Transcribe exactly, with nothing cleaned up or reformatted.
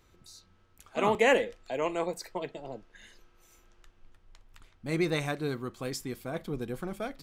I don't get it. I don't know what's going on. Maybe they had to replace the effect with a different effect?